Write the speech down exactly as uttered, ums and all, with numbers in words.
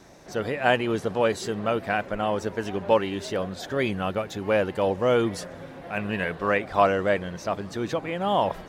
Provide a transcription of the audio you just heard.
So Andy was the voice and mocap, and I was a physical body you see on the screen. I got to wear the gold robes and, you know, break Kylo Ren and stuff until he chopped me in half.